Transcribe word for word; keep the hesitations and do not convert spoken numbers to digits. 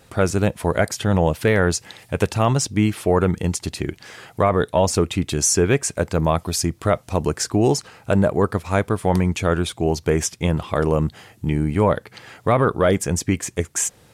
president for external affairs at the Thomas B. Fordham Institute. Robert also teaches civics at Democracy Prep Public Schools, a network of high-performing charter schools based in Harlem, New York. Robert writes and speaks extensively